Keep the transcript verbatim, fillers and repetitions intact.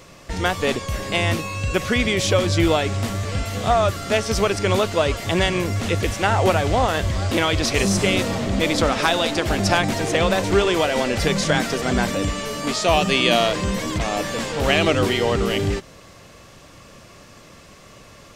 method, and the preview shows you like, oh, this is what it's going to look like, and then if it's not what I want, you know, I just hit escape, maybe sort of highlight different text and say, oh, that's really what I wanted to extract as my method. We saw the, uh, uh, the parameter reordering.